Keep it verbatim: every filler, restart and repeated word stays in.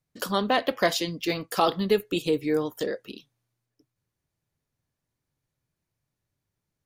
To combat depression during cognitive behavioral therapy.